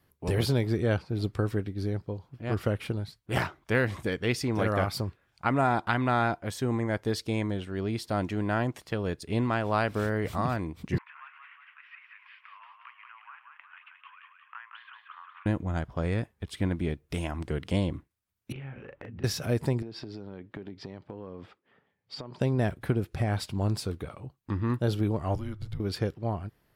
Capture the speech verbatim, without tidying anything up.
What there's was, an ex- yeah, there's a perfect example. Yeah. Perfectionist. Yeah, they're they, they seem they're like they're awesome. I'm not I'm not assuming that this game is released on June ninth till it's in my library on June. When I play it, it's going to be a damn good game. Yeah, this I think this is a good example of something that could have passed months ago. Mm-hmm. As we were, all we had to do was hit launch.